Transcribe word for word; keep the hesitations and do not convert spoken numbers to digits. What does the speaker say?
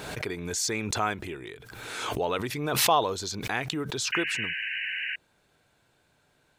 the same time period, while everything that follows is an accurate description of